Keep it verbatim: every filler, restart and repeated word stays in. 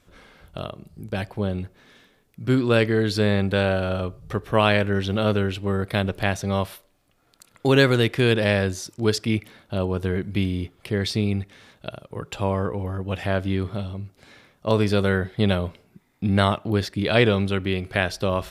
Um, back when bootleggers and uh, proprietors and others were kind of passing off whatever they could as whiskey, uh, whether it be kerosene uh, or tar or what have you. Um, all these other, you know, not whiskey items are being passed off